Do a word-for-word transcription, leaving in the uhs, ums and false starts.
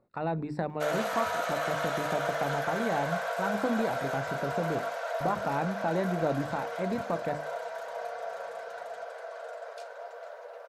Kalian bisa mulai record podcast episode pertama kalian langsung di aplikasi tersebut. Bahkan kalian juga bisa edit podcast